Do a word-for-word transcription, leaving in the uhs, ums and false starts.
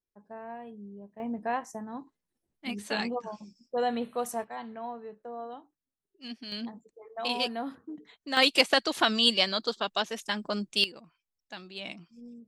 acá y acá en mi casa, ¿no? Y tengo Exacto. todas mis cosas acá, novio, todo. Ujú. Así que no, Y no. no, y que está tu familia, ¿no? Tus papás están contigo también.